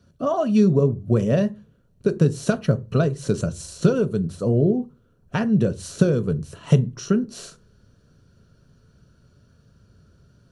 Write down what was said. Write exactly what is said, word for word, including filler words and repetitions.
Are you aware that there's such a place as a servants' hall and a servants' entrance?